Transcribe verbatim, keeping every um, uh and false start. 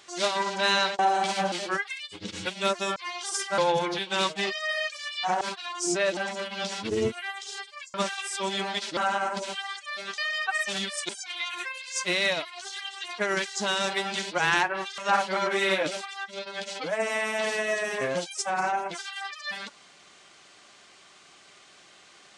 So now another soldier of it said, so you be you here every time and you ride on like a real red time.